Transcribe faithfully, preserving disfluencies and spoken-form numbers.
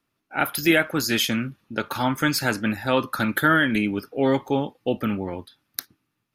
After the acquisition, the conference has been held concurrently with Oracle OpenWorld.